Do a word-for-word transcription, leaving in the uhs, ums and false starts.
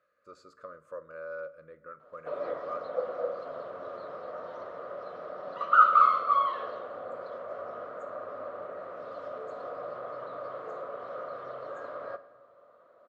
This is coming from a, an ignorant point of view, but